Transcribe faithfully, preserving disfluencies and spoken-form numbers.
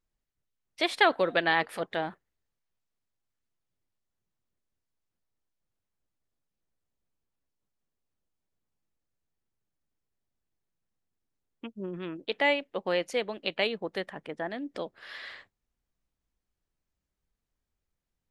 চেষ্টাও করবে না এক ফোঁটা। হুম হুম, এটাই হয়েছে এবং এটাই হতে থাকে, জানেন তো।